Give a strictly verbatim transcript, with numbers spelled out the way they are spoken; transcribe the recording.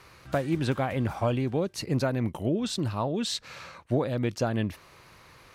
Bei ihm sogar in Hollywood, in seinem großen Haus, wo er mit seinen